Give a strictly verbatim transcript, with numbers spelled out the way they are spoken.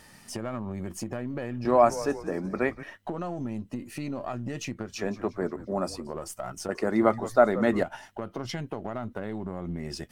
all'università in Belgio a settembre, con aumenti fino al dieci per cento per una singola stanza, che arriva a costare in media quattrocentoquaranta euro al mese.